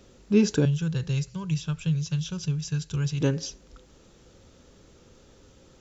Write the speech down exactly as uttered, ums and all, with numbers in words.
This is to ensure that there is no disruption in essential services to residents.